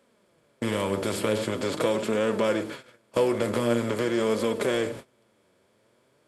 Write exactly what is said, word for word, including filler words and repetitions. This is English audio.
You know, with this, especially with this culture, everybody holding a gun in the video is okay.